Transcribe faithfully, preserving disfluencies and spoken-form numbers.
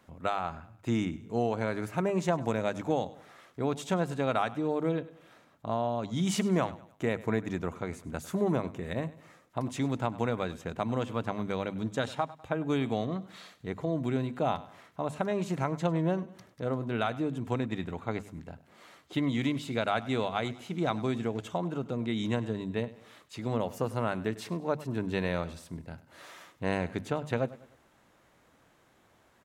라디오 해가지고 삼행시 한번 보내가지고 요거 추첨해서 제가 라디오를 어, 이십 명께 보내드리도록 하겠습니다. 이십 명께. 한번 지금부터 한번 보내봐 주세요. 단문 오십 원 장문 백 원에 문자 샵 팔구일공. 예, 콩은 무료니까 한번 삼행시 당첨이면 여러분들 라디오 좀 보내드리도록 하겠습니다. 김유림 씨가 라디오 아이티비 안 보여주려고 처음 들었던 게 이 년 전인데 지금은 없어서는 안 될 친구 같은 존재네요 하셨습니다. 예, 그쵸? 제가